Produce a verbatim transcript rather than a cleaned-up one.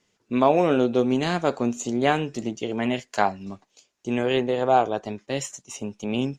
Ma uno lo dominava consigliandogli di rimaner calmo, di non rilevar la tempesta di sentimenti